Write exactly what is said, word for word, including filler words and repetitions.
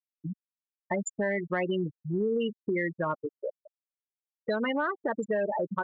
I started writing really clear job descriptions. So in my last episode, I talked